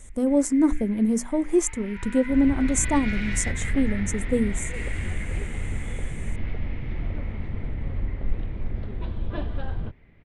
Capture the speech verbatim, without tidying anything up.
There was nothing in his whole history to give him an understanding of such feelings as these.